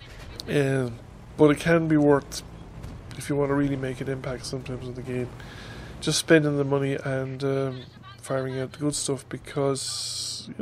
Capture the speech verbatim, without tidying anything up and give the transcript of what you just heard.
Um, but it can be worth, if you want to really make an impact sometimes in the game, just spending the money and um, firing out the good stuff, because